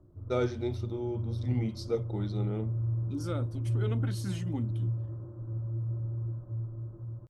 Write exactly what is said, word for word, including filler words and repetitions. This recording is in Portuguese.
dentro do- dos limites da coisa, né? Exato. Tipo, eu não preciso de muito.